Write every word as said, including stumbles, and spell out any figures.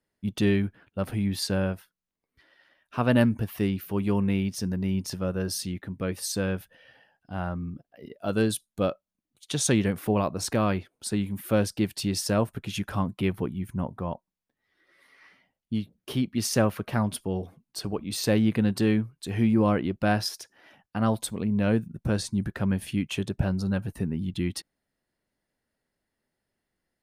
you do, love who you serve. Have an empathy for your needs and the needs of others so you can both serve um, others, but just so you don't fall out the sky. So you can first give to yourself because you can't give what you've not got. You keep yourself accountable to what you say you're going to do, to who you are at your best, and ultimately know that the person you become in future depends on everything that you do.